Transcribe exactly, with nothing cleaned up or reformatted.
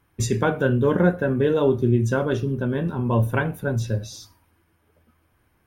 El Principat d'Andorra també la utilitzava juntament amb el franc francès.